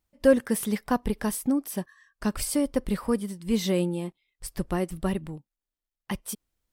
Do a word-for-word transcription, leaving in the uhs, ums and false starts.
Только слегка прикоснуться, как все это приходит в движение, вступает в борьбу. От